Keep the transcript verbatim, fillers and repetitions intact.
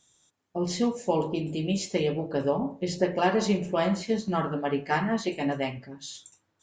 El seu folk intimista i evocador és de clares influències nord-americanes i canadenques.